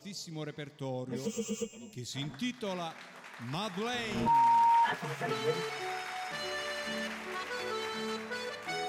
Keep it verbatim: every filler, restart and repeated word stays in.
vastissimo repertorio che si intitola Madeleine.